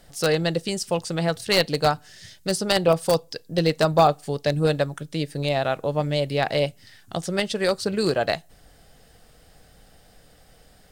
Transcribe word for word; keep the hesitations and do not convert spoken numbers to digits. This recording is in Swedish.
Så, men det finns folk som är helt fredliga men som ändå har fått det lite om bakfoten hur en demokrati fungerar och vad media är. Alltså människor är också lurade.